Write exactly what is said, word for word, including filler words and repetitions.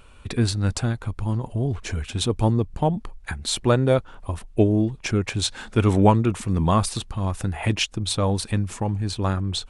It is an attack upon all churches, upon the pomp and splendor of all churches that have wandered from the Master's path and hedged themselves in from his lambs.